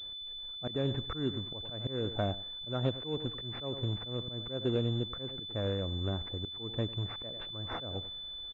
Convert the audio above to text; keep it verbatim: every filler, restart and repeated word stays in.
I don't approve of what I hear of her, and I have thought of consulting some of my brethren in the Presbytery on the matter before taking steps myself.